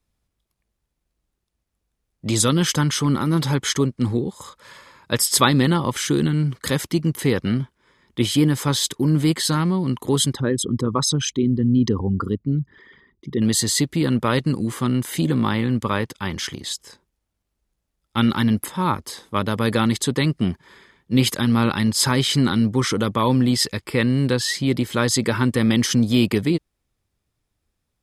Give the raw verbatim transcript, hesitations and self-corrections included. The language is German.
Die Sonne stand schon anderthalb Stunden hoch, als zwei Männer auf schönen, kräftigen Pferden durch jene fast unwegsame und großenteils unter Wasser stehende Niederung ritten, die den Mississippi an beiden Ufern viele Meilen breit einschließt. An einen Pfad war dabei gar nicht zu denken, nicht einmal ein Zeichen an Busch oder Baum ließ erkennen, dass hier die fleißige Hand der Menschen je gewesen